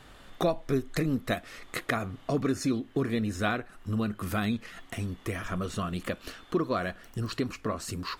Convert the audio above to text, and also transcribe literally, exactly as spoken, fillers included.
COP trinta, que cabe ao Brasil organizar no ano que vem em terra amazónica. Por agora, e nos tempos próximos,